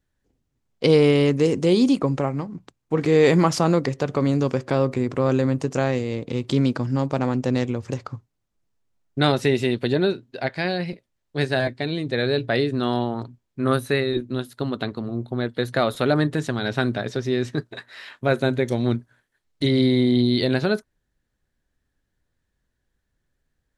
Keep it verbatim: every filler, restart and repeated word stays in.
Eh, de, de ir y comprar, ¿no? Porque es más sano que estar comiendo pescado que probablemente trae eh, químicos, ¿no? Para mantenerlo fresco. No, sí, sí, pues yo no, acá, eh, pues acá en el interior del país no, no sé, no es como tan común comer pescado, solamente en Semana Santa, eso sí es bastante común. Y en las zonas